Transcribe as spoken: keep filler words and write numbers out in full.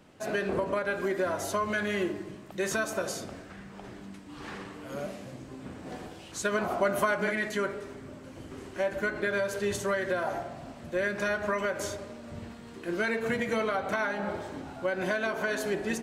It's been bombarded with uh, so many disasters. Uh, seven point five magnitude earthquake that has destroyed uh, the entire province. And very critical uh, time when Hela faced with this